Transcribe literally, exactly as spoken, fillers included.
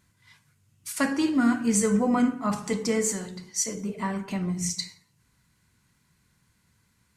"Fatima is a woman of the desert," said the alchemist.